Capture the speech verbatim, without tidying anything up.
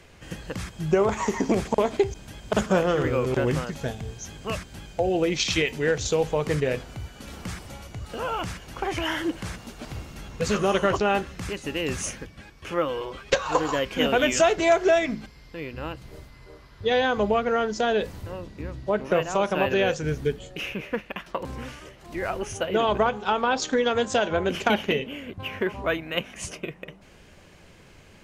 Do what? Here we go. Way too fast. Holy shit, we are so fucking dead. Ah, crash land! This is not a crash land. Yes, it is. Bro, what did I tell you? I'm inside the airplane! No, you're not. Yeah, yeah, I'm walking around inside it. No, you're What right the fuck? I'm up the ass of this bitch. You're out. You're outside. No, right on my screen, I'm inside of it. I'm in the cockpit. You're right next to it.